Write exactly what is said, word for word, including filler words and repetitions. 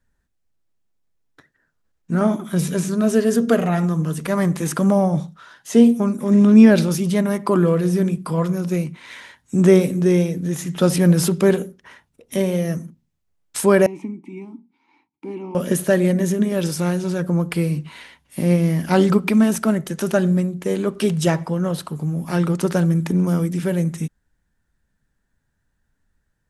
No, es, es una serie súper random, básicamente. Es como, sí, un, un universo así lleno de colores, de unicornios, de, de, de, de situaciones súper eh, fuera de sentido, pero estaría en ese universo, ¿sabes? O sea, como que eh, algo que me desconecte totalmente de lo que ya conozco, como algo totalmente nuevo y diferente.